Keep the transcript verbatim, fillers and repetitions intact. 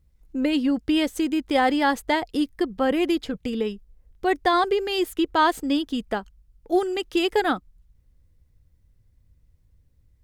में यूपीऐस्ससी दी त्यारी आस्तै इक ब'रे दी छुट्टी लेई, पर तां बी में इसगी पास नेईं कीता। हून में केह् करां?